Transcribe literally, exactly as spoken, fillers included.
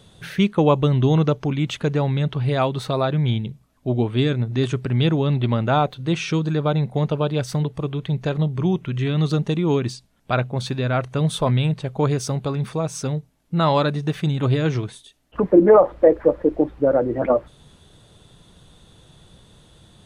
Fica o abandono da política de aumento real do salário mínimo. O governo, desde o primeiro ano de mandato, deixou de levar em conta a variação do produto interno bruto de anos anteriores, para considerar tão somente a correção pela inflação na hora de definir o reajuste. O primeiro aspecto a ser considerado em relação